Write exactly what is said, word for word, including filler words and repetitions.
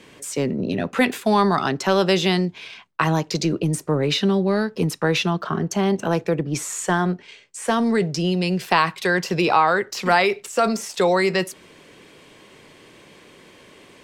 it's in, you know, print form or on television. I like to do inspirational work, inspirational content. I like there to be some, some redeeming factor to the art, right? Some story that's